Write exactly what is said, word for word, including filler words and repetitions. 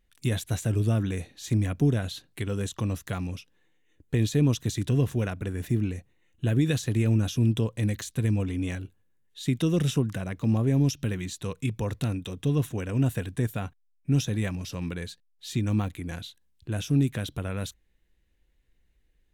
Y hasta saludable, si me apuras, que lo desconozcamos. Pensemos que si todo fuera predecible, la vida sería un asunto en extremo lineal. Si todo resultara como habíamos previsto y por tanto todo fuera una certeza, no seríamos hombres, sino máquinas, las únicas para las